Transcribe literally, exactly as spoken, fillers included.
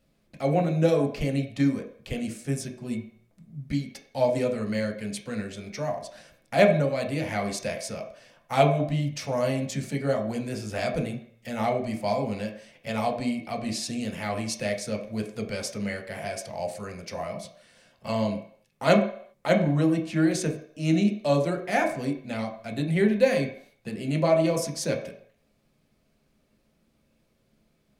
I want to know, can he do it? Can he physically beat all the other American sprinters in the trials? I have no idea how he stacks up. I will be trying to figure out when this is happening, and I will be following it, and I'll be I'll be seeing how he stacks up with the best America has to offer in the trials. Um, I'm I'm really curious if any other athlete, now I didn't hear today that anybody else accepted.